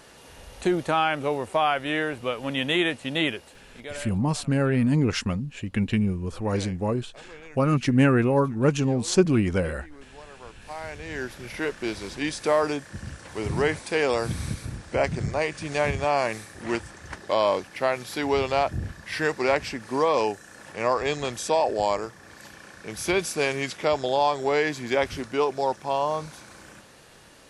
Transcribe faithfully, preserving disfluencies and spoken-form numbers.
two times over five years, but when you need it, you need it. You if you must marry an Englishman, she continued with rising voice, why don't you marry Lord Reginald Sidley there? He was one of our pioneers in the strip business. He started with Rafe Taylor back in nineteen ninety-nine with uh, trying to see whether or not shrimp would actually grow in our inland saltwater. And since then, he's come a long ways. He's actually built more ponds.